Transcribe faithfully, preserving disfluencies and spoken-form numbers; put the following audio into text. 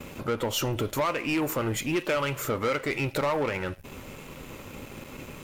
wurdt al sûnt de twadde iuw fan ús iertelling ferwurke yn trouringen.